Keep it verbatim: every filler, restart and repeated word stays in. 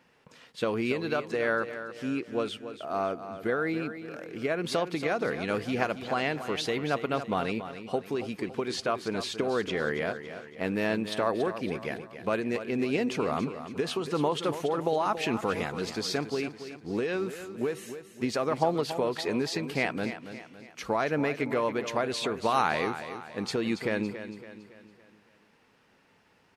So he ended up there. He was uh, very, uh, he had himself together. You know, he had a plan for saving up enough money. Hopefully he could put his stuff in a storage area and then start working again. But in the, in the interim, this was the most affordable option for him, is to simply live with these other homeless folks in this encampment, try to make a go of it, try to survive until you can